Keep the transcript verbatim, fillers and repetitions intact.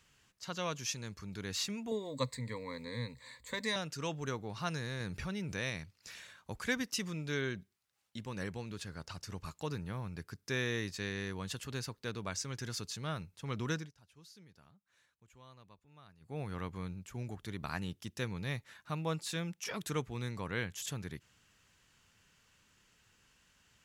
찾아와 주시는 분들의 신보 같은 경우에는 최대한 들어보려고 하는 편인데 어, 크래비티 분들 이번 앨범도 제가 다 들어봤거든요. 근데 그때 이제 원샷 초대석 때도 말씀을 드렸었지만 정말 노래들이 다 좋습니다. 뭐 좋아하나봐 뿐만 아니고 여러분 좋은 곡들이 많이 있기 때문에 한 번쯤 쭉 들어보는 거를 추천드릴게요.